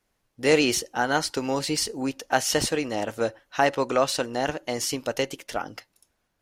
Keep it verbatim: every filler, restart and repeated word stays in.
There is anastomosis with accessory nerve, hypoglossal nerve and sympathetic trunk.